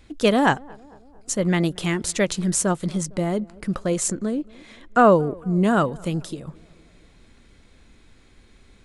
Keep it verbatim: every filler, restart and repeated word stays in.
"Get up," said Manicamp, stretching himself in his bed complacently. "Oh, no, thank you."